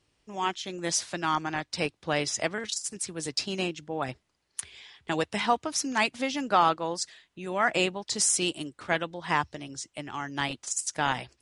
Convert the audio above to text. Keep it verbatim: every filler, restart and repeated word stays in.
watching this phenomena take place ever since he was a teenage boy. Now, with the help of some night vision goggles, you are able to see incredible happenings in our night sky.